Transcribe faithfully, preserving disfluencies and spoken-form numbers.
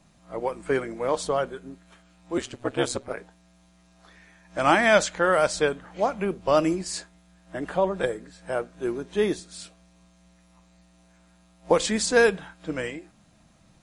I wasn't feeling well, so I didn't wish to participate. And I asked her, I said, what do bunnies and colored eggs have to do with Jesus? What she said to me